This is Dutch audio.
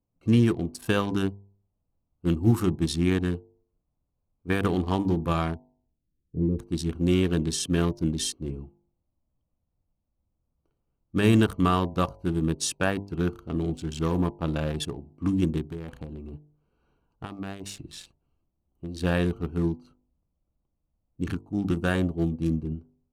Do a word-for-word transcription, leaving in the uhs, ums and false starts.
knieën ontvelde, hun hoeven bezeerde, werden onhandelbaar en legden zich neer in de smeltende sneeuw. Menigmaal dachten we met spijt terug aan onze zomerpaleizen op bloeiende berghellingen, aan meisjes in zijde gehuld, die gekoelde wijn ronddienden